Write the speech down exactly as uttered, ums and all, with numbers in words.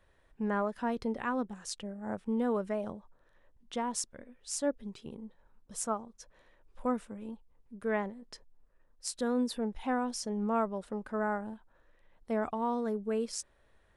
Malachite and alabaster are of no avail. Jasper, serpentine, basalt, porphyry, granite, stones from Paros and marble from Carrara, they are all a waste.